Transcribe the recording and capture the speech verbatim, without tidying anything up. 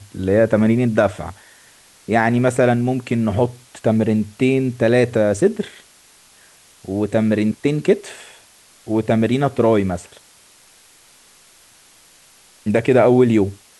اللي هي تمارين الدفع. يعني مثلا ممكن نحط تمرينتين تلاتة صدر، وتمرينتين كتف، وتمرينة تراي مثلا. ده كده اول يوم.